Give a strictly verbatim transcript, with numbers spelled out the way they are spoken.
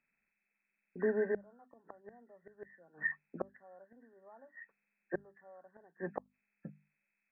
Dividieron la compañía en dos divisiones: luchadores individuales y luchadores en equipo.